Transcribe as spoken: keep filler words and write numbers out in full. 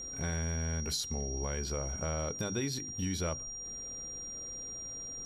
and a small laser. Uh, now, these use up